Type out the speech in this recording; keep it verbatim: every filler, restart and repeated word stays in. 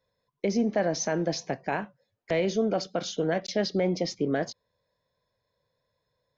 És interessant destacar que és un dels personatges menys estimats per la cort.